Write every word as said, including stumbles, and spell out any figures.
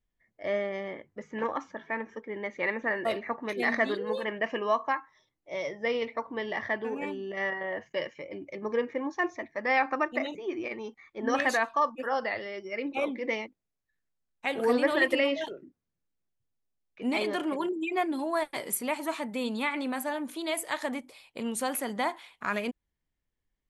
آه بس ان هو اثر فعلا في فكر الناس. يعني مثلا طيب الحكم اللي اخده خليني. المجرم ده في الواقع آه زي الحكم اللي اخده تمام. ال- آه، في في المجرم في المسلسل، فده يعتبر تمام. تأثير، يعني ان هو خد ماشي. عقاب رادع لجريمته او حلو. كده يعني. حلو خليني اقول ومثلا لك ان تلاقي هو شو... ايوه نقدر نقول كده. هنا ان هو سلاح ذو حدين. يعني مثلا في ناس اخذت المسلسل ده على